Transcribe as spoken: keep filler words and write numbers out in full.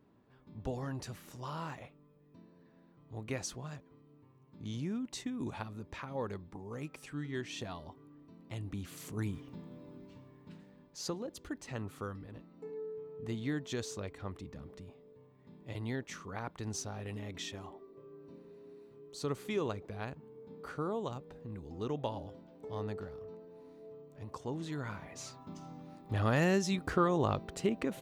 born to fly. Well, guess what? You too have the power to break through your shell and be free. So let's pretend for a minute that you're just like Humpty Dumpty and you're trapped inside an eggshell. So to feel like that, curl up into a little ball on the ground and close your eyes. Now, as you curl up, take a